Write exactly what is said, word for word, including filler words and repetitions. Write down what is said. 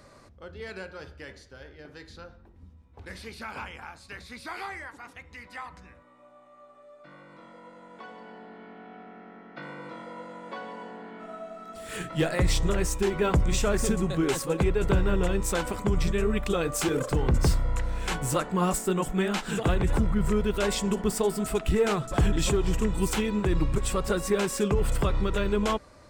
Und ihr nennt euch Gangster, ihr Wichser? Eine Schießerei hast, eine Schießerei, ihr verfickte Idioten! Ja, echt nice, Digga, wie scheiße du bist, weil jeder deiner Lines einfach nur Generic Lines sind und... Sag mal, hast du noch mehr? Eine Kugel würde reichen, du bist aus dem Verkehr. Ich höre dich nur groß reden, denn du Bitch verteilst die heiße Luft, frag mal deine Mom.